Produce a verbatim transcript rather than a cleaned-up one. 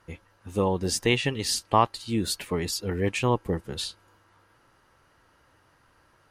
though the station is not used for its original purpose.